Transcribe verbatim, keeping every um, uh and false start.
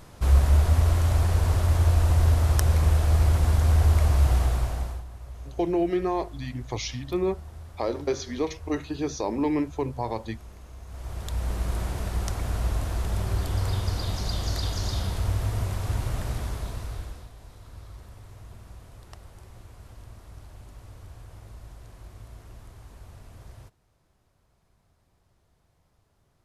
Andronomina liegen verschiedene, teilweise widersprüchliche Sammlungen von Paradigmen.